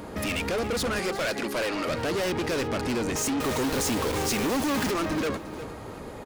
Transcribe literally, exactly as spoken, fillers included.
Tiene cada personaje para triunfar en una batalla épica de partidas de cinco contra cinco. Sin duda un juego que te mantendrá